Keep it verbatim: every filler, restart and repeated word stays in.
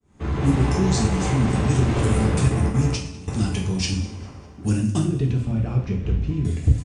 We were cruising through the middle of the volcanic region, Atlantic Ocean, when an unidentified object appeared.